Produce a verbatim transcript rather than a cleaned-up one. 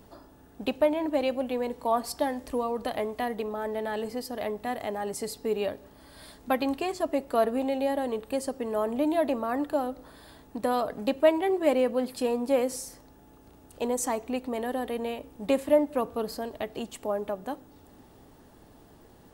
Dependent variable remain constant throughout the entire demand analysis or entire analysis period. But in case of a curvilinear or in case of a nonlinear demand curve, the dependent variable changes in a cyclic manner or in a different proportion at each point of the